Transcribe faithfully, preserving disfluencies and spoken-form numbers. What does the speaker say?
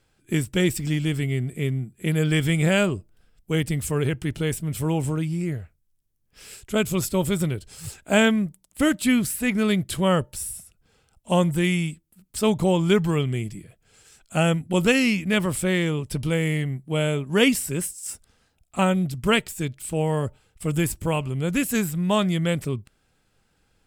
is basically living in, in, in a living hell, waiting for a hip replacement for over a year. Dreadful stuff, isn't it? Um, virtue signalling twerps on the so-called liberal media. Um, well, they never fail to blame, well, racists and Brexit for for this problem. Now, this is monumental.